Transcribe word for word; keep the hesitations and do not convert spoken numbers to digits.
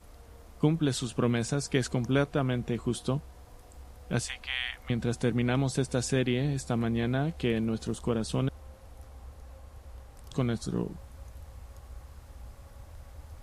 cumple sus promesas, que es completamente justo. Así que mientras terminamos esta serie esta mañana, que en nuestros corazones, con nuestro